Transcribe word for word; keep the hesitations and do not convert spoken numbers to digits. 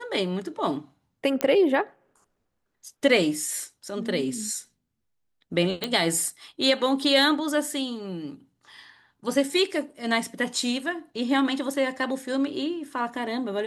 também, muito bom. Tem três já? Três, são Hum. três. Bem legais. E é bom que ambos, assim, você fica na expectativa e realmente você acaba o filme e fala, caramba,